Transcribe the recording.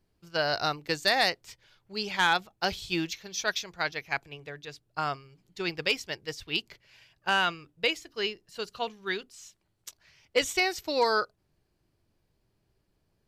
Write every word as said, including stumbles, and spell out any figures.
the um, Gazette, we have a huge construction project happening. They're just um, doing the basement this week. Um, basically, so it's called Roots. It stands for